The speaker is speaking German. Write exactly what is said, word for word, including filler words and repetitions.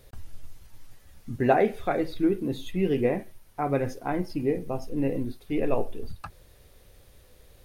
Bleifreies Löten ist schwieriger, aber das einzige, was in der Industrie erlaubt ist.